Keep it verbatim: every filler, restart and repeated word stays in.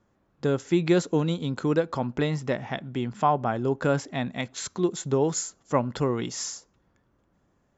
The figures only included complaints that had been filed by locals and excludes those from tourists.